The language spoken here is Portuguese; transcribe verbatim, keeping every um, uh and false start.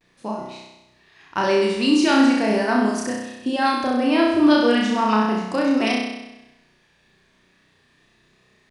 Pode. Além dos vinte anos de carreira na música, Rihanna também é a fundadora de uma marca de cosméticos